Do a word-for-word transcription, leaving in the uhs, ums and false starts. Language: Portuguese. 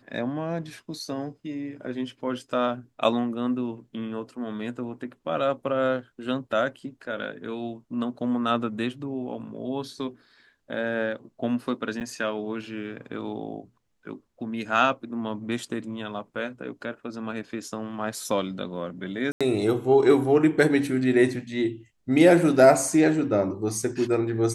É uma discussão que a gente pode estar alongando em outro momento. Eu vou ter que parar para jantar aqui, cara. Eu não como nada desde o almoço. É, como foi presencial hoje, eu, eu comi rápido, uma besteirinha lá perto. Aí eu quero fazer uma refeição mais sólida agora, beleza? Sim, eu vou, eu vou lhe permitir o direito de me ajudar se ajudando, você cuidando de você.